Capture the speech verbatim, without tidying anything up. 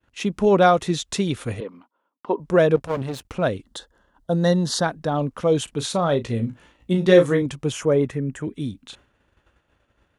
She poured out his tea for him, put bread upon his plate, and then sat down close beside him, endeavouring to persuade him to eat.